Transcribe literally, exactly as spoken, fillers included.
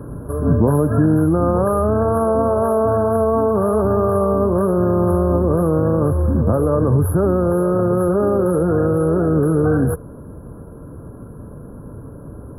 बचना على الحسين